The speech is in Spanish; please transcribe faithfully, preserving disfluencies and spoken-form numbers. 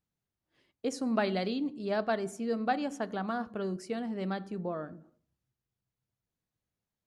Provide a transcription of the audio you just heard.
Es un bailarín y ha aparecido en varias aclamadas producciones de Matthew Bourne.